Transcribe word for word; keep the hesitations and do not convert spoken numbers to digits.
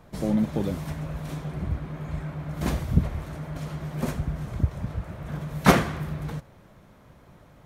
повним ходом.